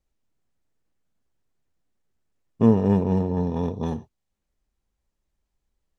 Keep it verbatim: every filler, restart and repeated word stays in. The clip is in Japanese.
うんうんうんうんうんうん。